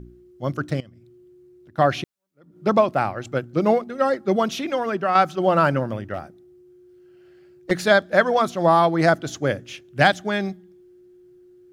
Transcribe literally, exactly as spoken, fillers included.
one for Tammy. The car she, they're both ours, but the, right, the one she normally drives, the one I normally drive. Except every once in a while we have to switch. That's when